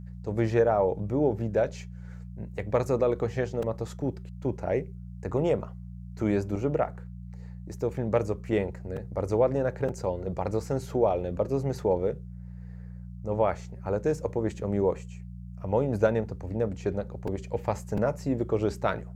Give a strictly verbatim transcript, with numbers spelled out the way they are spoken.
to wyzierało, było widać, jak bardzo dalekosiężne ma to skutki. Tutaj tego nie ma. Tu jest duży brak. Jest to film bardzo piękny, bardzo ładnie nakręcony, bardzo sensualny, bardzo zmysłowy. No właśnie, ale to jest opowieść o miłości. A moim zdaniem to powinna być jednak opowieść o fascynacji i wykorzystaniu.